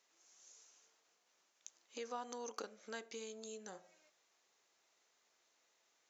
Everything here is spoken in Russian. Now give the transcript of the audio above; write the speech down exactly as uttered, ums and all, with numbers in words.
иван ургант на пианино